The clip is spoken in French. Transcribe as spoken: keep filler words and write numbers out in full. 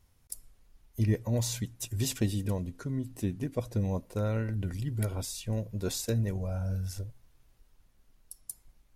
Il est ensuite vice-président du comité départemental de libération de Seine-et-Oise.